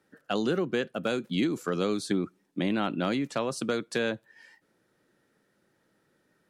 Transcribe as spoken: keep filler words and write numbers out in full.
a little bit about you for those who may not know you. Tell us about uh,